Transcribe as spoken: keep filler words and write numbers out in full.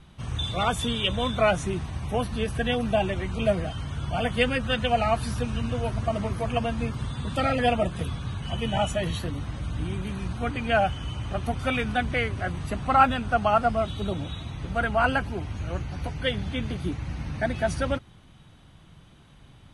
రాసి అమౌంట్ రాసి పోస్ట్ చేస్తూనే ఉండాలి రెగ్యులర్ గా. వాళ్ళకి ఏమైతుందంటే వాళ్ళ ఆఫీసుల ముందు ఒక పదమూడు కోట్ల మంది ఉత్తరాలు కనబడతాయి. అది నా సజెషన్. ఇది ఇంకోటిగా ప్రతి ఒక్కళ్ళు ఏంటంటే అది చెప్పరాని ఎంత బాధపడుతున్నాము మరి వాళ్లకు ప్రతి ఒక్క ఇంటింటికి. కానీ కస్టమర్